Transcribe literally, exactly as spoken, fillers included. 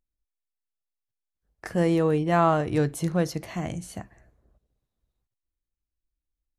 可以，我一定要有机会去看一下。